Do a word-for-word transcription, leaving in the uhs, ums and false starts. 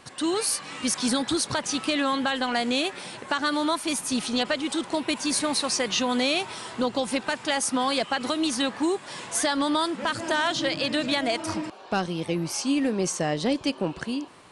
Tous, puisqu'ils ont tous pratiqué le handball dans l'année, par un moment festif. Il n'y a pas du tout de compétition sur cette journée, donc on ne fait pas de classement, il n'y a pas de remise de coupe. C'est un moment de partage et de bien-être. Pari réussi, le message a été compris.